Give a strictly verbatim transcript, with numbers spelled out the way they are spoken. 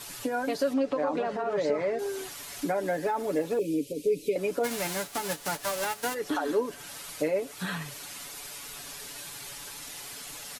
Eso es muy poco glamuroso. No, no es glamuroso y poco higiénico, y menos cuando estás hablando de salud, ¿eh?